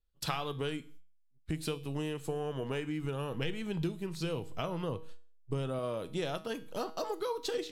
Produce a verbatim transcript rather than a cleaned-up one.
Tyler Bate picks up the win for him, or maybe even uh, maybe even Duke himself. I don't know. But, uh, yeah, I think I'm, I'm going to go with Chase